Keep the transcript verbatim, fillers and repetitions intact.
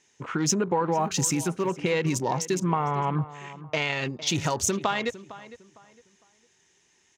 cruising the boardwalk. She sees this little kid. He's lost his mom, and she helps him find it.